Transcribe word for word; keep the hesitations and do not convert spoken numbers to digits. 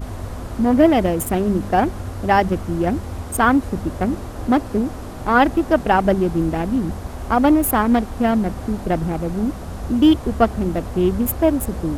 ಮೊಘಲರ ಸೈನಿಕ, ರಾಜಕೀಯ, ಸಾಂಸ್ಕೃತಿಕ ಮತ್ತು ಆರ್ಥಿಕ ಪ್ರಾಬಲ್ಯದಿಂದಾಗಿ ಅವನ ಸಾಮರ್ಥ್ಯ ಮತ್ತು ಪ್ರಭಾವವು ಇಡೀ ಉಪಖಂಡಕ್ಕೆ ವಿಸ್ತರಿಸಿತು.